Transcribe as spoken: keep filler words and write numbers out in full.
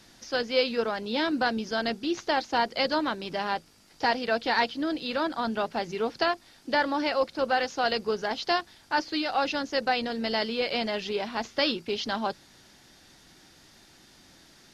سازی یورانیم به میزان بیست درصد ادامه می‌دهد. طرحی را که اکنون ایران آن را پذیرفته، در ماه اکتبر سال گذشته از سوی آژانس بین المللی انرژی هسته‌ای پیشنهاد